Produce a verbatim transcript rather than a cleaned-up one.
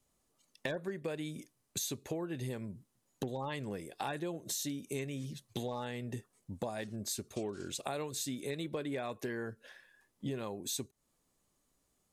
everybody supported him blindly. I don't see any blind Biden supporters. I don't see anybody out there, you know, support